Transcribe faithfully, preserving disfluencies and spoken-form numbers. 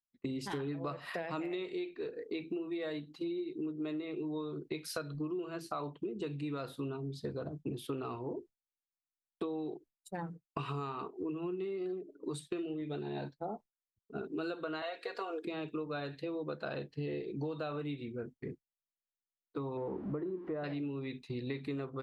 Story हाँ, तो हमने है। एक एक मूवी आई थी, मैंने वो, एक सदगुरु है साउथ में, जग्गी वासु नाम से, अगर आपने सुना हो तो। अच्छा। हाँ, उन्होंने उस पे मूवी बनाया था। अ, मतलब बनाया क्या था, उनके यहाँ एक लोग आए थे, वो बताए थे गोदावरी रिवर पे। तो बड़ी प्यारी मूवी थी, लेकिन अब